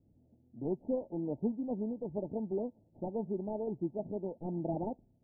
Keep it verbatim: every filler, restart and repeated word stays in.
De hecho, en los últimos minutos, por ejemplo, se ha confirmado el fichaje de Amrabat